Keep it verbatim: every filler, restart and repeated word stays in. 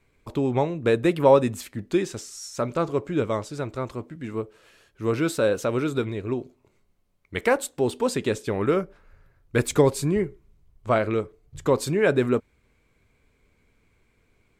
au monde, ben, dès qu'il va y avoir des difficultés, ça, ça me tentera plus d'avancer, ça me tentera plus, puis je vais, je vais juste, ça, ça va juste devenir lourd. Mais quand tu te poses pas ces questions-là, ben, tu continues vers là. Tu continues à développer